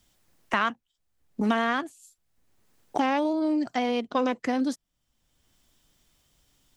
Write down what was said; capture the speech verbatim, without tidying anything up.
tá? Mas com, é, colocando